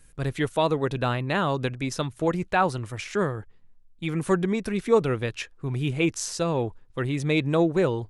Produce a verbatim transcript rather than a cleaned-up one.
But if your father were to die now, there'd be some forty thousand for sure. Even for Dmitri Fyodorovich, whom he hates so, for he's made no will,